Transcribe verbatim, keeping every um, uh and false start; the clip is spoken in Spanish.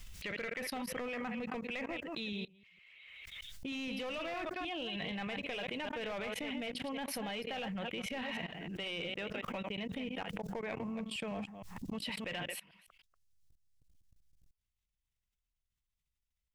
Yo creo que son problemas muy complejos y, y yo lo veo aquí en, en América Latina, pero a veces me echo una asomadita a las noticias de, de otros continentes y tampoco vemos mucho mucha esperanza.